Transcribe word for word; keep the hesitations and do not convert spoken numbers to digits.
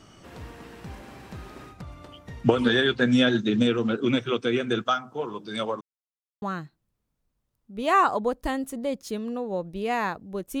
Bueno, ya yo tenía el dinero, una vez que lo tenían del banco, lo tenía guardado. Wa. Bia obotan ti de chim no wo bia boti